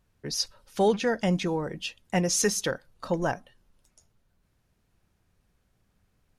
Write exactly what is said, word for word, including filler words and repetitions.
Folger and George, and a sister, Colette.